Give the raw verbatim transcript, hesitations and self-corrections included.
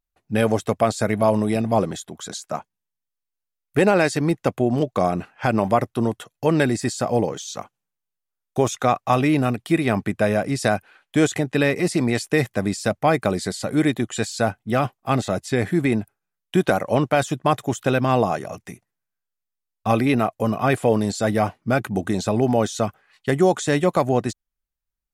neuvostopanssarivaunujen valmistuksesta. Venäläisen mittapuun mukaan hän on varttunut onnellisissa oloissa. Koska Alinan kirjanpitäjä-isä työskentelee esimiestehtävissä paikallisessa yrityksessä ja ansaitsee hyvin, tytär on päässyt matkustelemaan laajalti. Alina on iPhoneinsa ja MacBookinsa lumoissa ja juoksee joka vuotis